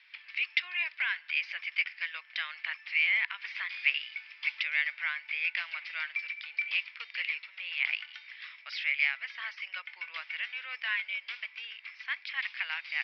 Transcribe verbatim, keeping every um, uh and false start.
Victoria ප්‍රාන්තයේ සති දෙකක lockdown තත්ත්වය අවසන් වෙයි. වික්ටෝරියානු ප්‍රාන්තයේ ගම් වතුර අනතුරකින් එක් පුද්ගලයෙකු මේ යයි. ඔස්ට්‍රේලියාව සහ සිංගප්පූරුව අතර නිරෝධායනය නොමැති සංචාර කලාපයක්